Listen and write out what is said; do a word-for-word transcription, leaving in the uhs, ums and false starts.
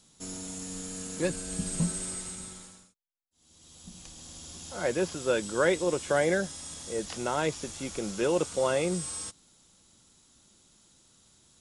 Good. All right, this is a great little trainer. It's nice that you can build a plane